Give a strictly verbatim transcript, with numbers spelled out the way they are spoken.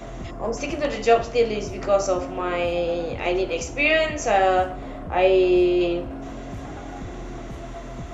I'm sticking to the job still is because of my I need experience. Uh, I